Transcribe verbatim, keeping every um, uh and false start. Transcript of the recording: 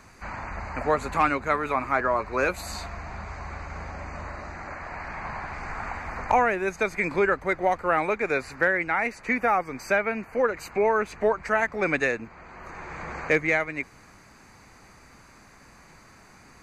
Of course, the tonneau covers on hydraulic lifts. Alright, this does conclude our quick walk around look at this very nice two thousand seven Ford Explorer Sport Track Limited. If you have any